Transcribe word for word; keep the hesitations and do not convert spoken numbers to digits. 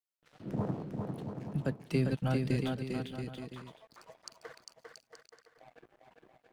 But they were not there.